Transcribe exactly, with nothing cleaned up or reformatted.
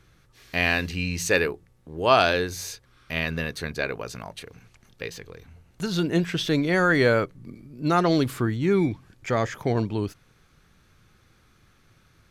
And he said it was, and then it turns out it wasn't all true, basically. This is an interesting area, not only for you, Josh Kornbluth.